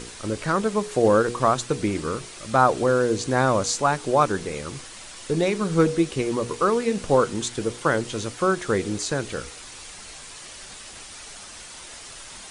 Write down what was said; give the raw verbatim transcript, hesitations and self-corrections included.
On account of a ford across the Beaver, about where is now a slack water dam, the neighborhood became of early importance to the French as a fur trading center.